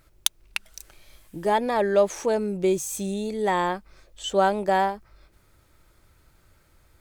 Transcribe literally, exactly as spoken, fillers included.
Gana lofuem besi la suangga